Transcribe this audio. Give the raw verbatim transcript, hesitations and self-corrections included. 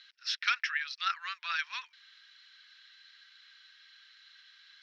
This country is not run by vote.